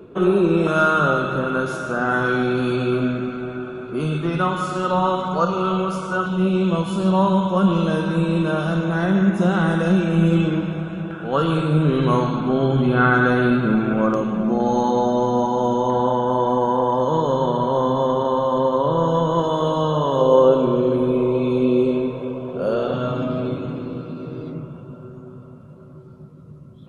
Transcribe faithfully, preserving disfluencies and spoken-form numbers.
إياك نستعين اهدنا الصراط المستقيم صراط الذين أنعمت عليهم غير المغضوب عليهم ولا الضالين آمين.